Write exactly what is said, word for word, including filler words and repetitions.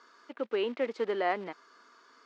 paint அடிச்சதுல